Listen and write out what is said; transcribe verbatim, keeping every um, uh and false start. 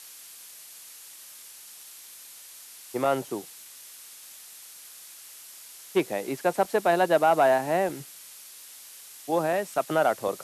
हिमांशु। ठीक है, इसका सबसे पहला जवाब आया है वो है सपना राठौर का।